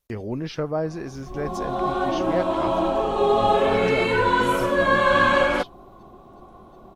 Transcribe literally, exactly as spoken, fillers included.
Ironischerweise ist es letztendlich die Schwerkraft, die die Erde am Boden verteilen wird.